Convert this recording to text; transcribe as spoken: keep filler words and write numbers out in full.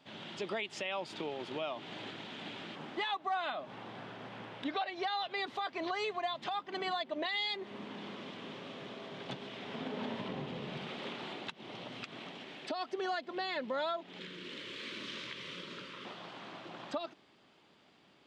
It's a great sales tool as well. Yo, bro! You gonna yell at me and fucking leave without talking to me like a man? Talk to me like a man, bro. Talk.